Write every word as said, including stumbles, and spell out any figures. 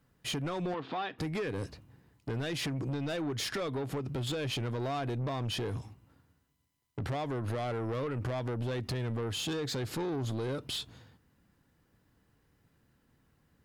should no more fight to get it than they should than they would struggle for the possession of a lighted bombshell. The Proverbs writer wrote in Proverbs eighteen and verse six, a fool's lips